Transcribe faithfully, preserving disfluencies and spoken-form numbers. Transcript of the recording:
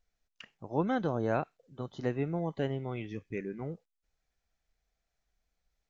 Romain Doria, dont il avait momentanément usurpé le nom.